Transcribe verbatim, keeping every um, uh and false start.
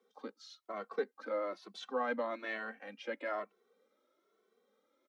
click, uh, click uh, subscribe on there and check out